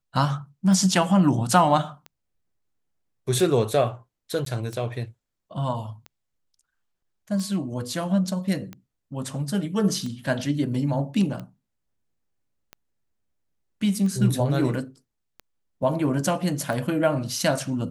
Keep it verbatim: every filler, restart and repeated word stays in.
啊，那是交换裸照吗？不是裸照，正常的照片。哦，但是我交换照片，我从这里问起，感觉也没毛病啊。毕竟是你从哪里？网友的网友的照片才会让你吓出冷